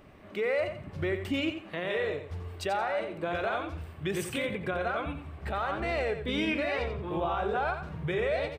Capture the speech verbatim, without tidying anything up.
के बैठी है, चाय गरम बिस्किट गरम, खाने पीने वाला बे